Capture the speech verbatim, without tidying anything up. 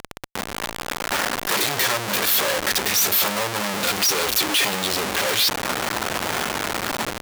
Income effect is the phenomenon observed through changes in person.